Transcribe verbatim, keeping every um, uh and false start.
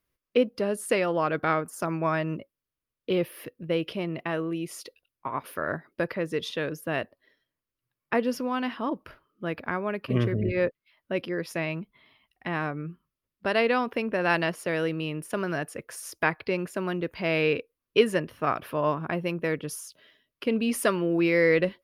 It does say a lot about someone if they can at least offer, because it shows that I just wanna help. Like, I wanna Mhm. contribute, like you were saying. Um, but I don't think that that necessarily means someone that's expecting someone to pay isn't thoughtful. I think there just can be some weird